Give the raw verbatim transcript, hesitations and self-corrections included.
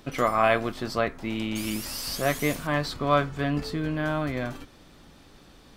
Central High, which is like the second high school I've been to now, yeah.